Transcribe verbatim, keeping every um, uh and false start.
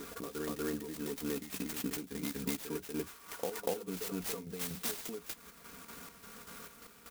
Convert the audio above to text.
other other individuals and institutions and things and resources. All, all of this is something just with